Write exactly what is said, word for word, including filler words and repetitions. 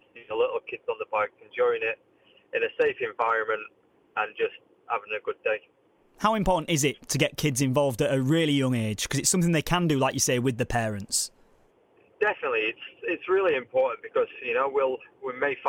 the little kids on the bike, enjoying it in a safe environment and just having a good day. How important is it to get kids involved at a really young age? Because it's something they can do, like you say, with the parents. Definitely. It's it's really important because, you know, we'll we may